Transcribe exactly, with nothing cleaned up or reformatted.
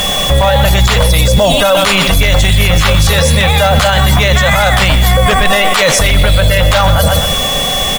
Fight like a gypsy, smoke that weed to get your D and Z, just sniff that line to get you happy. Ripping it, yes, say ripping it down.